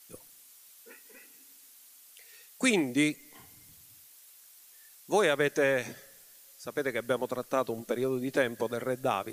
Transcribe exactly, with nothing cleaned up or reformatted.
Quindi voi avete, sapete che abbiamo trattato un periodo di tempo del re David,